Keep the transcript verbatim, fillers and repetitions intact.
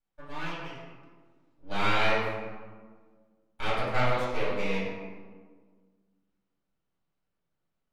Live Alta College Tailgate.